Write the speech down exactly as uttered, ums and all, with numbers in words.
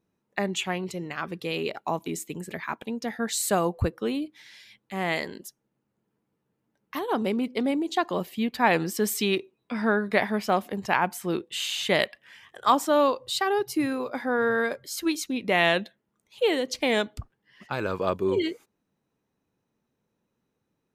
and trying to navigate all these things that are happening to her so quickly. And I don't know, maybe it made me chuckle a few times to see her get herself into absolute shit. And also, shout out to her sweet, sweet dad. He is a champ. I love Abu. He,